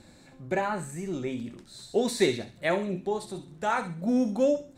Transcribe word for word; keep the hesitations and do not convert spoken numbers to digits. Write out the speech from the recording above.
brasileiros. Ou seja, é um imposto da Google